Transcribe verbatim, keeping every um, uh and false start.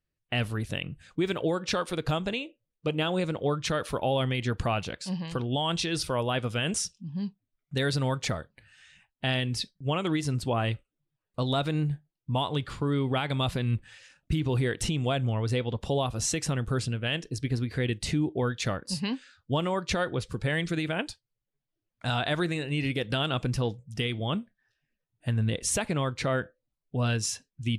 everything. We have an org chart for the company, but now we have an org chart for all our major projects, mm-hmm. for launches, for our live events. Mm-hmm. There's an org chart. And one of the reasons why eleven Motley Crue ragamuffin people here at Team Wedmore was able to pull off a six hundred person event is because we created two org charts. Mm-hmm. One org chart was preparing for the event, uh, everything that needed to get done up until day one. And then the second org chart was the